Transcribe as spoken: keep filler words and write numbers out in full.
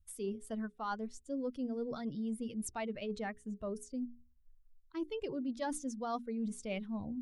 "See," said her father, still looking a little uneasy in spite of Ajax's boasting. "I think it would be just as well for you to stay at home.